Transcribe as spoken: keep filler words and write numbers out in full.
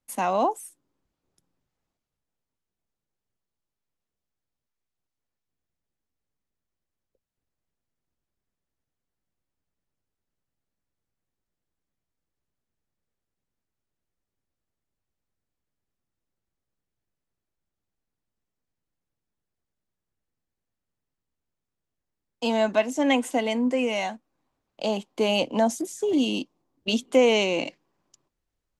¿A vos? Y me parece una excelente idea. Este, no sé si viste